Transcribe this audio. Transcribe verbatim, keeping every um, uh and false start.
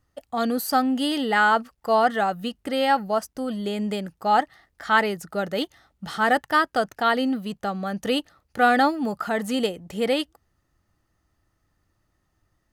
अनुषङ्गी लाभ कर र विक्रेय वस्तु लेनदेन कर खारेज गर्दै भारतका तत्कालीन वित्त मन्त्री प्रणव मुखर्जीले धेरै